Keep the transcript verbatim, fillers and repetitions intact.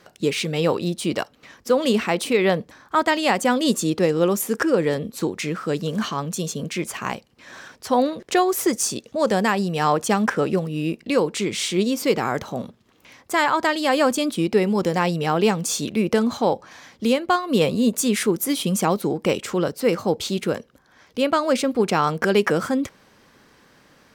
也是没有依据的。总理还确认，澳大利亚将立即对俄罗斯个人、组织和银行进行制裁。从周四起，莫德纳疫苗将可用于六至十一岁的儿童。在澳大利亚药监局对莫德纳疫苗亮起绿灯后，联邦免疫技术咨询小组给出了最后批准。联邦卫生部长格雷格·亨特